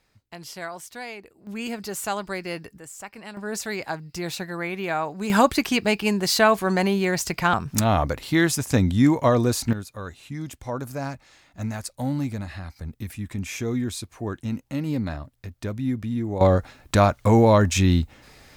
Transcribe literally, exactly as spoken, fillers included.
And Cheryl Strayed. We have just celebrated the second anniversary of Dear Sugar Radio. We hope to keep making the show for many years to come. Ah, but here's the thing. You, our listeners, are a huge part of that, and that's only going to happen if you can show your support in any amount at W B U R dot org